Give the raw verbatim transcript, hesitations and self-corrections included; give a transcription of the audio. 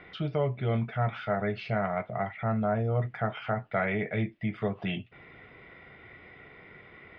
swyddogion carchar eu lladd a rhannau o'r carchardai eu difrodi.